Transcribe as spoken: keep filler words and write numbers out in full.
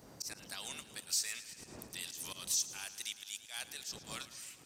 seixanta-un per cent dels vots. Ha triplicat el suport